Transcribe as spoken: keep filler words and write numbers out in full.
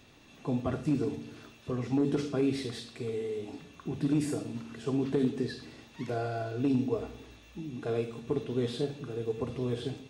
compartido polos moitos países que utilizan, que son utentes da lingua galaico-portuguesa, galego-portuguesa,